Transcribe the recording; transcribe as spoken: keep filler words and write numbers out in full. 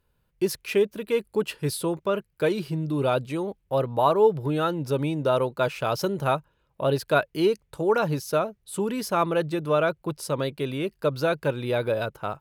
इस क्षेत्र के कुछ हिस्सों पर कई हिंदू राज्यों और बारो-भुयान जमींदारों का शासन था और इसका एक थोड़ा हिस्सा सूरी साम्राज्य द्वारा कुछ समय के लिए कब्जा कर लिया गया था।